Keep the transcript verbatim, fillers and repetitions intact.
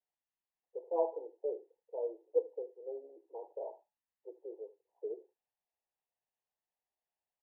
The falcon's beak carries Victor's knee, my chest, which is a suit.